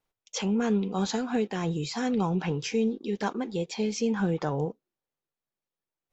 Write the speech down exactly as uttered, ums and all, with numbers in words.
請問我想去大嶼山昂坪村要搭乜嘢車先去到